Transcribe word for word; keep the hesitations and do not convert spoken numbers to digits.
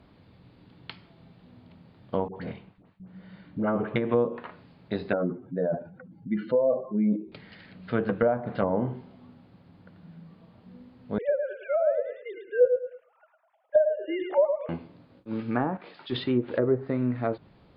Okay, now the cable is done there. Before we put the bracket on, we Mac to see if everything has